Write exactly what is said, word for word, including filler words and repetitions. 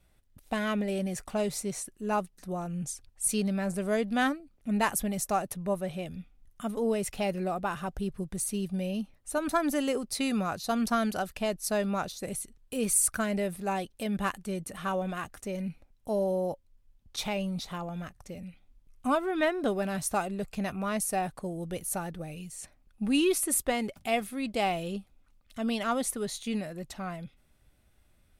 family and his closest loved ones seen him as the roadman, and that's when it started to bother him. I've always cared a lot about how people perceive me. Sometimes a little too much. Sometimes I've cared so much that it's, it's kind of like impacted how I'm acting or changed how I'm acting. I remember when I started looking at my circle a bit sideways. We used to spend every day, I mean, I was still a student at the time,